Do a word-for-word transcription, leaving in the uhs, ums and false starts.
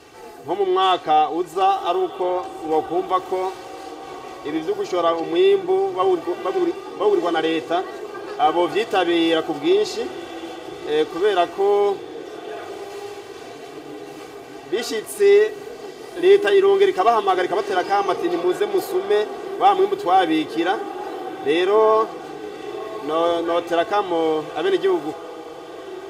nko mu mwaka uza ari uko bakumva ko ibi byo gushora umwimbu bawurirwa na leta abo vyitabira ku bwinshi kubera ko bishitse leta irongera ikabahamagara ikabatera kamati ni muze musume wa mwimbu twabikira rero no no terakamo abene gihugu